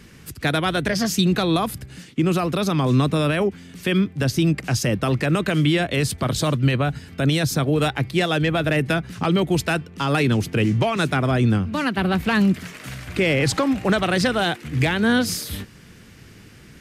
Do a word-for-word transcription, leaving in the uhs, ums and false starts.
que va de tres a cinc al Loft, i nosaltres, amb el Nota de Veu, fem de cinc a set. El que no canvia és, per sort meva, tenir asseguda aquí a la meva dreta, al meu costat, a l'Aina Ostrell. Bona tarda, Aina. Bona tarda, Frank. Què? És com una barreja de ganes